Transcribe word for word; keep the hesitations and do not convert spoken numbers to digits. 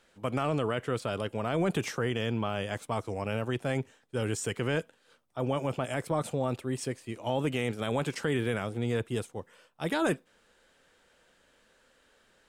but not on the retro side. Like when I went to trade in my Xbox One and everything, because I was just sick of it, I went with my Xbox One, three sixty, all the games, and I went to trade it in. I was going to get a P S four. I got it.